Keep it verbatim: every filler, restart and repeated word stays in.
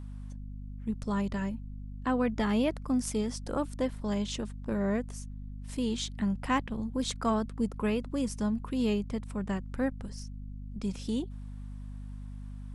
replied I. Our diet consists of the flesh of birds, fish, and cattle, which God with great wisdom created for that purpose. Did he?